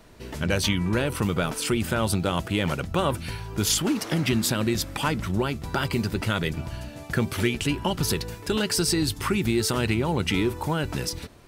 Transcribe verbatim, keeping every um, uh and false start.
And as you rev from about three thousand R P M and above, the sweet engine sound is piped right back into the cabin, completely opposite to Lexus's previous ideology of quietness.